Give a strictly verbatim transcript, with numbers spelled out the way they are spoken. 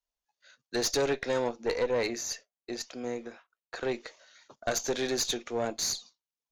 The historic name of the area is Eastmeaga Creek, as three distinct words.